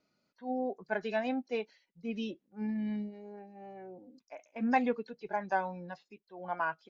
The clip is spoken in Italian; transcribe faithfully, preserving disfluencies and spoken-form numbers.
tu praticamente devi, mhmm, è è meglio che tu ti prenda in affitto una macchina